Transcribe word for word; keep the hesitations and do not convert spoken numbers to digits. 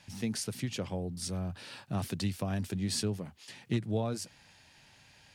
thinks the future holds uh, uh, for DeFi and for New Silver. It was